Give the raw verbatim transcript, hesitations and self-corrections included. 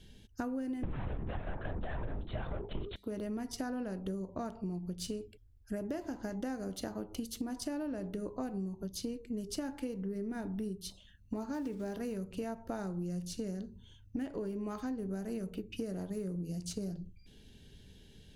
Awene kwede macalo ladoo ot moko cik. Rebecca Kadaga ochako tic macalo ladoo ot moko cik ni cake i dwe me abic mwaka alip aryo ki apar wiye acel me o i mwaka alip aryo ki pyero aryo wiye acel.